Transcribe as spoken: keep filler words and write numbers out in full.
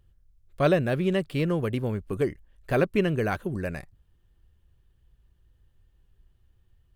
பல நவீன கேனோ வடிவமைப்புகள் கலப்பினங்களாக உள்ளன.